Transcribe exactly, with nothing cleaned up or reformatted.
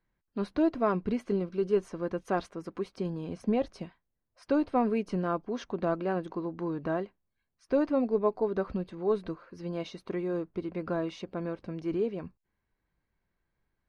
Но стоит вам пристально вглядеться в это царство запустения и смерти, стоит вам выйти на опушку да оглянуть голубую даль, стоит вам глубоко вдохнуть воздух, звенящий струей, перебегающий по мертвым деревьям,